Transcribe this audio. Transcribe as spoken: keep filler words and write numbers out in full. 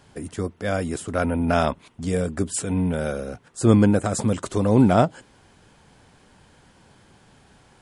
ኢትዮጵያ የሱዳንና የግብጽን ስምምነት አስመልክቶ ነውና